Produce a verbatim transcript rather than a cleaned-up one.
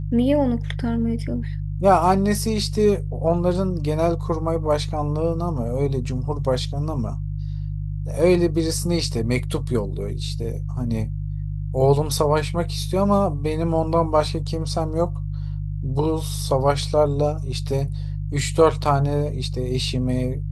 Niye onu kurtarmaya çalışıyor? Ya annesi işte onların genelkurmay başkanlığına mı öyle cumhurbaşkanına mı öyle birisine işte mektup yolluyor işte hani oğlum savaşmak istiyor ama benim ondan başka kimsem yok. Bu savaşlarla işte üç dört tane işte eşimi